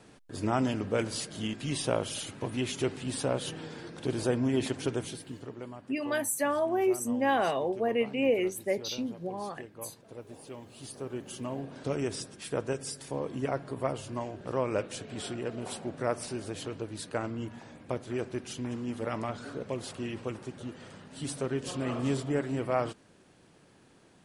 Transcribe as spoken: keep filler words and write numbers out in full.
Znany lubelski pisarz, powieściopisarz, który zajmuje się przede wszystkim problematyką. You must always know what it is that you want. Tradycją historyczną. To jest świadectwo, jak ważną rolę przypisujemy współpracy ze środowiskami patriotycznymi w ramach polskiej polityki historycznej, niezmiernie ważnej.